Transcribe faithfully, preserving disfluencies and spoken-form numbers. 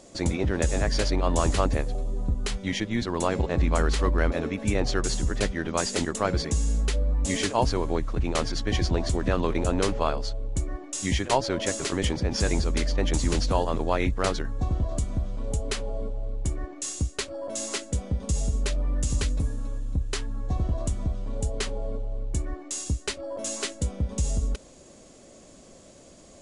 using the internet and accessing online content. You should use a reliable antivirus program and a V P N service to protect your device and your privacy. You should also avoid clicking on suspicious links or downloading unknown files. You should also check the permissions and settings of the extensions you install on the Y eight browser.